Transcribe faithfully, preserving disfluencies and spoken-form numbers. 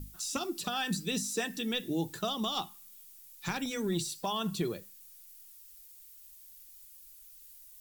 sometimes this sentiment will come up. How do you respond to it?